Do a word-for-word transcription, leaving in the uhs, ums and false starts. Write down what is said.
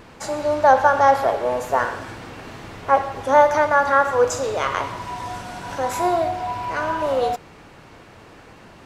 轻轻地放在水面上，它你就会看到它浮起来。可是当你